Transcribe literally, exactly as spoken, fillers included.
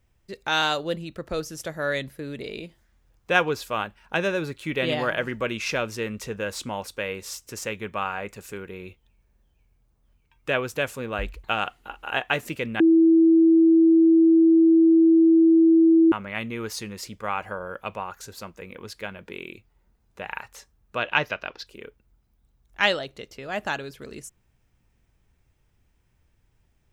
uh, when he proposes to her in Foodie. That was fun. I thought that was a cute ending yeah. where everybody shoves into the small space to say goodbye to Foodie. That was definitely like, uh, I, I think a nice coming. I knew as soon as he brought her a box of something, it was going to be that. But I thought that was cute. I liked it too. I thought it was really